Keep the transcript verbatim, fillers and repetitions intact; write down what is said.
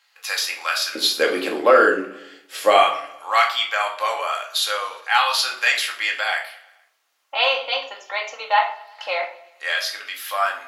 testing lessons that we can learn from Rocky Balboa. So, Allison, thanks for being back. Hey, thanks. It's great to be back here. Yeah, it's going to be fun